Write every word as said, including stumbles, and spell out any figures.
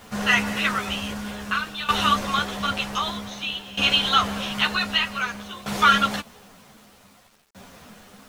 Black Pyramid. I'm your host, motherfucking O G Henny Low, and we're back with our two final